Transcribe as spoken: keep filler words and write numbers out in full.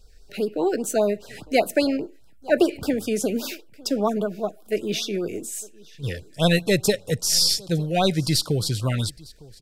people. And so, yeah, it's been a bit confusing to wonder what the issue is. Yeah, and it, it's, it's the way the discourse is run is